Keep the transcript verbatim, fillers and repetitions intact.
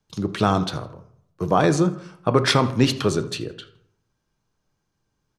geplant habe. Beweise habe Trump nicht präsentiert.